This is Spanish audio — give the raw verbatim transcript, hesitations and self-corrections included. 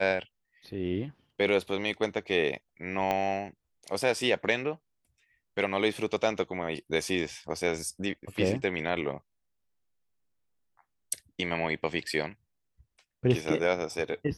Sí, pero después me di cuenta que no, o sea, sí, aprendo, pero no lo disfruto tanto como de- decís, o sea, es difícil ok. terminarlo y me moví para ficción. Pero es Quizás que debas hacer,